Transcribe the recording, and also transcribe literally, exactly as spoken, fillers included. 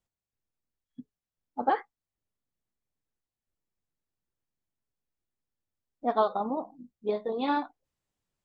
Apa? Ya kalau kamu biasanya